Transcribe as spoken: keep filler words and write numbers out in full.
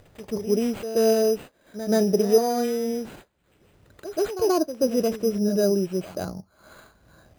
terroristas, mandriões. Vamos parar de fazer esta generalização.